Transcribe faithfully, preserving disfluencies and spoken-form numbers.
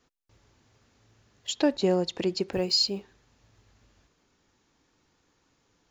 что делать при депрессии